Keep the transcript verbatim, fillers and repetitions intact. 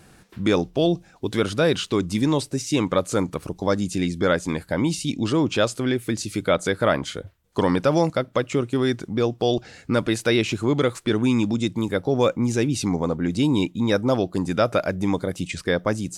Белпол утверждает, что девяносто семь процентов руководителей избирательных комиссий уже участвовали в фальсификациях раньше. Кроме того, как подчеркивает Белпол, на предстоящих выборах впервые не будет никакого независимого наблюдения и ни одного кандидата от демократической оппозиции.